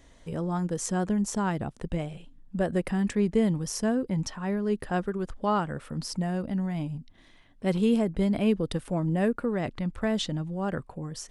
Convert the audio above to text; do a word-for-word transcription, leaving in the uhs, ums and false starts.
along the southern side of the bay, but the country then was so entirely covered with water from snow and rain that he had been able to form no correct impression of watercourse